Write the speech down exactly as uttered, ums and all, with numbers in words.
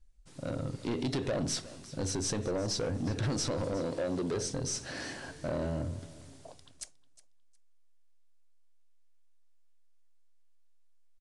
Uh, it, it depends. That's a simple answer. It depends on, on, on the business. Uh,